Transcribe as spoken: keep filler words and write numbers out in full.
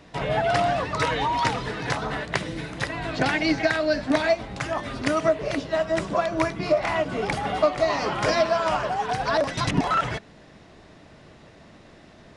Chinese guy was right. Lubrication at this point would be handy. Okay, hang on. I